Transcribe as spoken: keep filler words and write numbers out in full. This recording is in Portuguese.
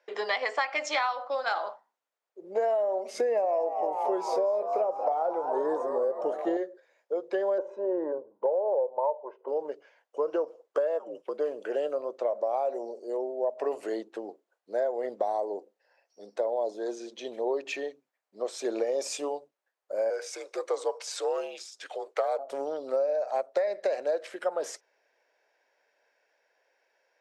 Não é ressaca de álcool, não? Não, sem álcool. Foi só trabalho mesmo. É porque eu tenho esse bom ou mau costume. Quando eu pego, quando eu engreno no trabalho, eu aproveito, né, o embalo. Então, às vezes, de noite, no silêncio, é, sem tantas opções de contato, né, até a internet fica mais...